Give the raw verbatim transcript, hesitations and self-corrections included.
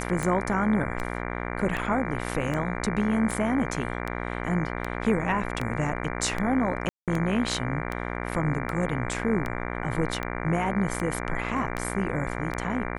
its result on earth could hardly fail to be insanity, and hereafter that eternal alienation from the good and true, of which madness is perhaps the earthly type.